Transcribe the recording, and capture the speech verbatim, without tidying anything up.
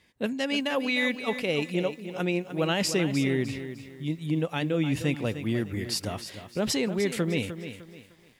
I mean, not weird. Okay, you know, I mean, when I say weird, you, you know, I know you think like weird, weird stuff, but I'm saying weird for me.